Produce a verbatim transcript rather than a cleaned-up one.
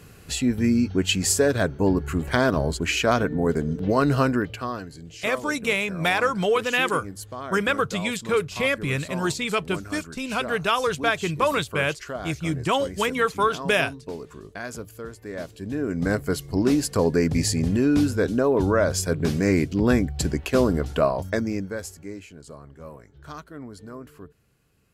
S U V, which he said had bulletproof panels, was shot at more than one hundred times in Charlotte, Every game matter more than ever. Remember to use code CHAMPION and receive up to fifteen hundred dollars back in bonus bets if you don't win your first bet. As of Thursday afternoon, Memphis police told A B C News that no arrests had been made linked to the killing of Dolph, and the investigation is ongoing. Cochran was known for